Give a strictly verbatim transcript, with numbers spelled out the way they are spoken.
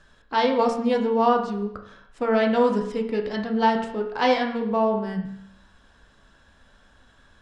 I was near the Warduke, for I know the thicket and am Lightfoot. I am a bowman.